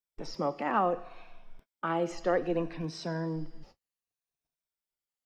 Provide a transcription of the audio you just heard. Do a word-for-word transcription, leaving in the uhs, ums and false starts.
the smoke out, I start getting concerned